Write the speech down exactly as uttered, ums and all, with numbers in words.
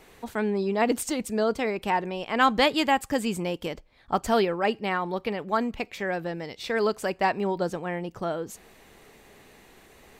from the United States Military Academy, and I'll bet you that's because he's naked. I'll tell you right now, I'm looking at one picture of him, and it sure looks like that mule doesn't wear any clothes.